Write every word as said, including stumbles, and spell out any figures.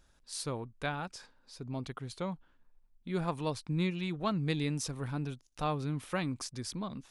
So that, said Monte Cristo, you have lost nearly one million seven hundred thousand francs this month.